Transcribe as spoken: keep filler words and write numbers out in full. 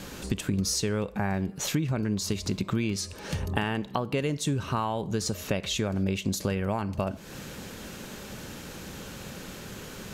between zero and three hundred sixty degrees, and I'll get into how this affects your animations later on. But